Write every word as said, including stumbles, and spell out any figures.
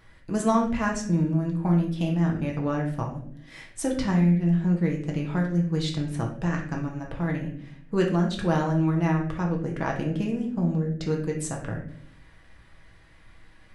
It was long past noon when Corny came out near the waterfall, so tired and hungry that he heartily wished himself back among the party, who had lunched well and were now probably driving gaily homeward to a good supper.